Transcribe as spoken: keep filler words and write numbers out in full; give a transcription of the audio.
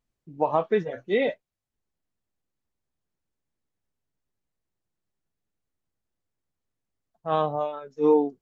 वहां पे जाके हाँ हाँ, जो